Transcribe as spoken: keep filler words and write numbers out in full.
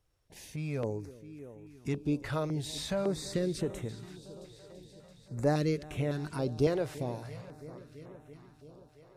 field, it becomes so sensitive that it can identify